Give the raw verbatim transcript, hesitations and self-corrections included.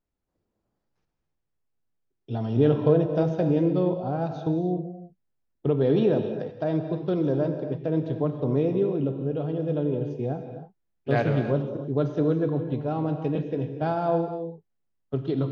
La mayoría de los jóvenes están saliendo a su propia vida, pues, están justo en la edad entre que están entre cuarto medio y los primeros años de la universidad. Entonces, Claro. igual, igual se vuelve complicado mantenerse en estado, porque los